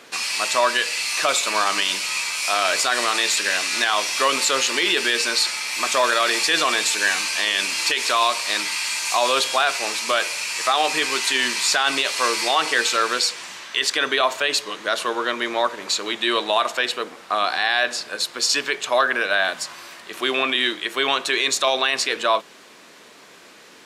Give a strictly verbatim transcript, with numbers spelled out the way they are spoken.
my target customer, I mean. Uh, it's not going to be on Instagram. Now, growing the social media business, my target audience is on Instagram and TikTok and all those platforms. But if I want people to sign me up for lawn care service, it's going to be off Facebook. That's where we're going to be marketing. So we do a lot of Facebook uh, ads, uh, specific targeted ads. If we want to, if we want to install landscape jobs,